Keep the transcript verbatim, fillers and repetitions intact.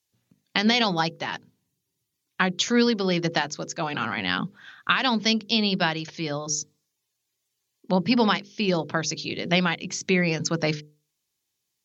And they don't like that. I truly believe that that's what's going on right now. I don't think anybody feels, well, people might feel persecuted. They might experience what they